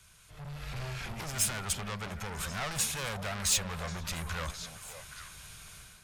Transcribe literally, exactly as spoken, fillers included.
Izvrsno je da smo dobili polufinaliste, danas ćemo dobiti i preostalo.